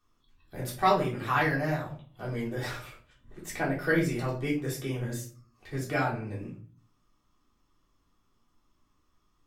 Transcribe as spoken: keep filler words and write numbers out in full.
It's probably even higher now. I mean, the, it's kind of crazy how big this game has has gotten. And